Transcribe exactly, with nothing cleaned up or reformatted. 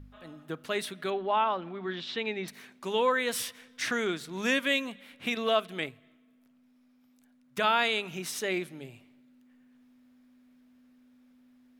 and the place would go wild, and we were just singing these glorious truths. Living, he loved me. Dying, he saved me.